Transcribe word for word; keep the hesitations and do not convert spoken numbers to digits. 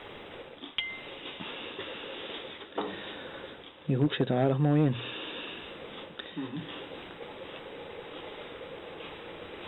Je hoek zit er aardig mooi in. Mm-hmm.